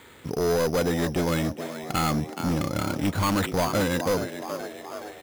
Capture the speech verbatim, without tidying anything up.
or whether you're doing um, you know uh, e-commerce blog or, or